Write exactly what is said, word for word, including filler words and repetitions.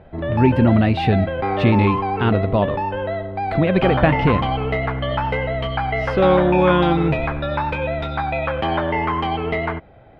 Read the nomination genie out of the bottle. Can we ever get it back in? So, um...